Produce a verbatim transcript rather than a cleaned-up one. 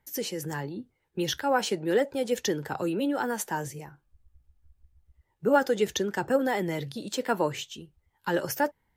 wszyscy się znali, mieszkała siedmioletnia dziewczynka o imieniu Anastazja. Była to dziewczynka pełna energii i ciekawości, ale ostatnio